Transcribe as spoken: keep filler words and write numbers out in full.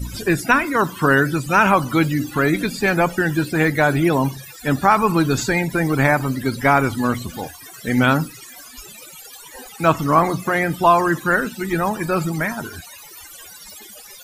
It's not your prayers. It's not how good you pray. You could stand up here and just say, hey, God, heal them. And probably the same thing would happen because God is merciful. Amen? Nothing wrong with praying flowery prayers, but, you know, it doesn't matter.